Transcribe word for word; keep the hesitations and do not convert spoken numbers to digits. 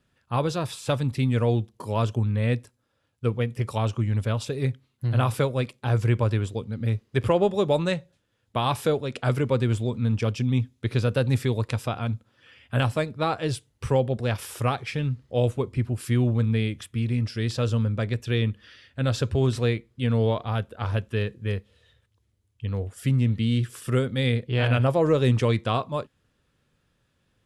I was a seventeen-year-old Glasgow Ned that went to Glasgow University, mm-hmm. and I felt like everybody was looking at me. They probably weren't they, but I felt like everybody was looking and judging me because I didn't feel like I fit in. And I think that is probably a fraction of what people feel when they experience racism and bigotry. And, and I suppose, like, you know, I had, I had the, the, you know, Fenian Bee throughout me, yeah. and I never really enjoyed that much.